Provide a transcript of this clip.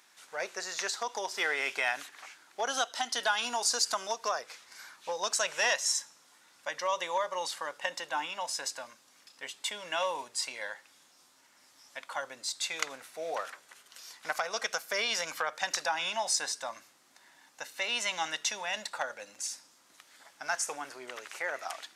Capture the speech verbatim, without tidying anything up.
right? This is just Huckel theory again. What does a pentadienyl system look like? Well, it looks like this. If I draw the orbitals for a pentadienyl system, there's two nodes here at carbons two and four. And if I look at the phasing for a pentadienyl system, the phasing on the two end carbons, and that's the ones we really care about,